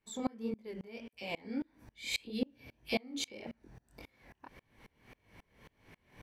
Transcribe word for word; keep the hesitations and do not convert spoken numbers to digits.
sumă dintre D N și N C.